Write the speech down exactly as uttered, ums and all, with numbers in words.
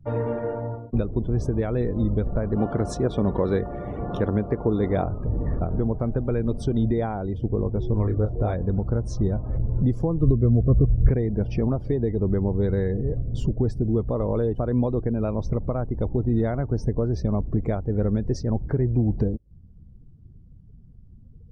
Dal punto di vista ideale, libertà e democrazia sono cose chiaramente collegate. Abbiamo tante belle nozioni ideali su quello che sono libertà e democrazia. Di fondo dobbiamo proprio crederci, è una fede che dobbiamo avere su queste due parole, fare in modo che nella nostra pratica quotidiana queste cose siano applicate, veramente siano credute.